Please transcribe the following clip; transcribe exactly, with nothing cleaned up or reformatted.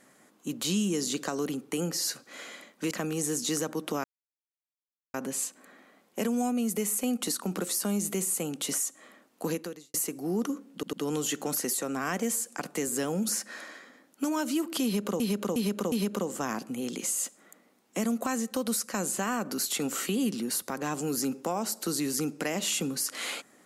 e dias de calor intenso, ver camisas desabotoadas. Eram homens decentes com profissões decentes, corretores de seguro, donos de concessionárias, artesãos. Não havia o que repro- repro- repro- reprovar neles. Eram quase todos casados, tinham filhos, pagavam os impostos e os empréstimos